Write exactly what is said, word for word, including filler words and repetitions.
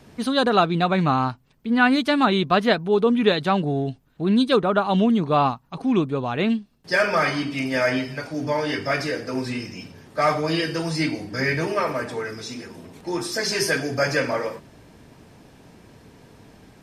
အစိုးရတက်လာပြီးနောက်ပိုင်းမှာပညာရေးကျန်းမာရေးဘတ်ဂျက်ပိုအသုံးပြုတဲ့အကြောင်းကိုဝန်ကြီးချုပ်ဒေါက်တာအောင်မိုးညိုကအခုလိုပြောပါတယ်။ကျန်းမာရေးပညာရေးနှစ်ခုပေါင်းရဲ့ဘတ်ဂျက်အသုံးစရိတ်သည်ကာကွယ်ရေးအသုံးစရိတ်ကိုဘယ်တော့မှကျော်တယ်မရှိခဲ့ဘူး။ကိုယ်၁၈ ၁၉ဘတ်ဂျက်မှာတော့